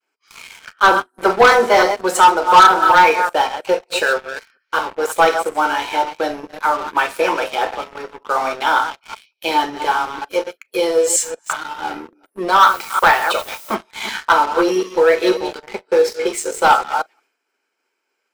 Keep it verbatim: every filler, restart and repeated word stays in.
Um, the one that was on the bottom right of that picture uh, was like the one I had when our, my family had when we were growing up. And um, it is um, not fragile. uh, we were able to pick those pieces up